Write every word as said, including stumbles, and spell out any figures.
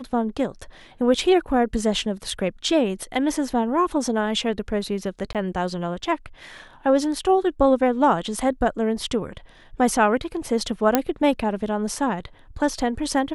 found guilt, in which he acquired possession of the scraped jades, and Missus Van Raffles and I shared the proceeds of the ten thousand dollar check, I was installed at Bolivar Lodge as head butler and steward, my salary to consist of what I could make out of it on the side, plus ten percent